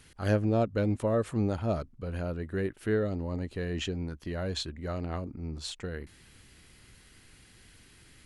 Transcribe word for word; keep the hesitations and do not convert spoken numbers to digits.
I have not been far from the hut, but had a great fear on one occasion that the ice had gone out in the strait.